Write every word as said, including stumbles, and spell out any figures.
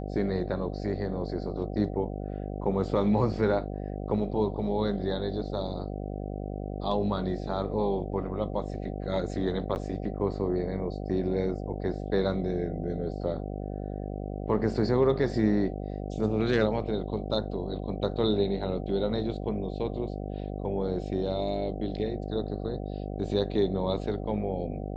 si necesitan oxígeno, si es otro tipo, cómo es su atmósfera, cómo, cómo vendrían ellos a, a humanizar o, por ejemplo, a pacificar, si vienen pacíficos o vienen hostiles o qué esperan de, de nuestra... Porque estoy seguro que si nosotros llegáramos a tener contacto, el contacto alienígena lo tuvieran ellos con nosotros, como decía Bill Gates, creo que fue, decía que no va a ser como